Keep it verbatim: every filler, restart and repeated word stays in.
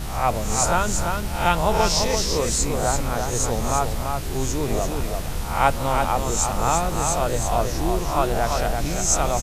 افغانستان تنها با شش کرسی در مجلس امت حضور یابد. عدنان عبدالصمد، صالح آجور، خالد اشرفی، صلاح